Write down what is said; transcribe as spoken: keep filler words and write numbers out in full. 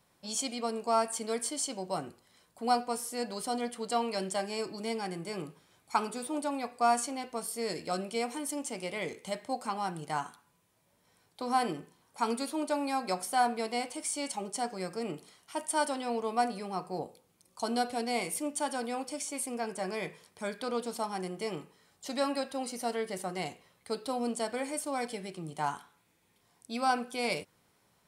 이십이 번과 진월 칠십오 번, 공항버스 노선을 조정 연장해 운행하는 등 광주 송정역과 시내버스 연계 환승 체계를 대폭 강화합니다. 또한 광주 송정역 역사 앞면의 택시 정차구역은 하차 전용으로만 이용하고 건너편에 승차 전용 택시 승강장을 별도로 조성하는 등 주변 교통시설을 개선해 교통 혼잡을 해소할 계획입니다. 이와 함께